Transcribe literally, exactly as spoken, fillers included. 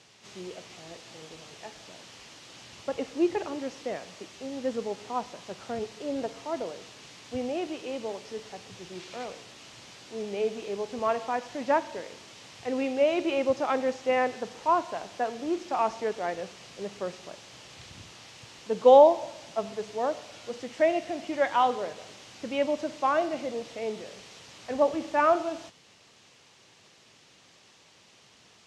be a parent holding on exon. But if we could understand the invisible process occurring in the cartilage, we may be able to detect the disease early. We may be able to modify its trajectory. And we may be able to understand the process that leads to osteoarthritis in the first place. The goal of this work was to train a computer algorithm to be able to find the hidden changes. And what we found was